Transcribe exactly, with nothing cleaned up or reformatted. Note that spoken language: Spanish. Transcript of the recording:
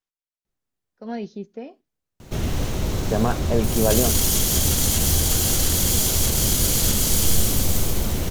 ¿Cómo dijiste? Se llama el Kibalión.